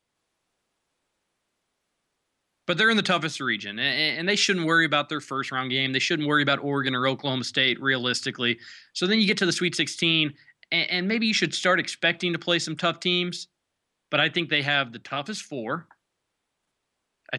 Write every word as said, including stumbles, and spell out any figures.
But they're in the toughest region, and they shouldn't worry about their first round game. They shouldn't worry about Oregon or Oklahoma State realistically. So then you get to the Sweet sixteen, and maybe you should start expecting to play some tough teams. But I think they have the toughest four. I